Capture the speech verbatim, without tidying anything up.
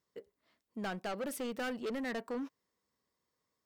நான் தவறு செய்தால் என்ன நடக்கும்?